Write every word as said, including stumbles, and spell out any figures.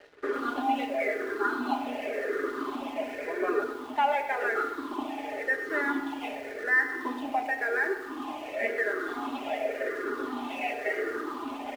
Colour colour এটা হচ্ছে black কচু পাতা কালার।